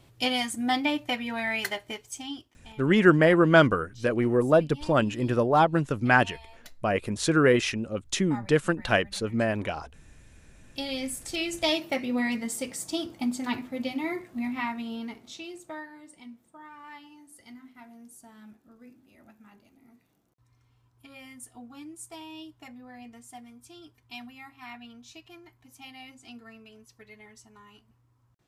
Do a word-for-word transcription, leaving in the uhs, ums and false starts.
It is Monday, February the fifteenth. The reader may remember that we were led to plunge into the labyrinth of magic by a consideration of two different types of man-god. It is Tuesday, February the sixteenth, and tonight for dinner we are having cheeseburgers and fries, and I'm having some root beer with my dinner. It is Wednesday, February the seventeenth, and we are having chicken, potatoes, and green beans for dinner tonight.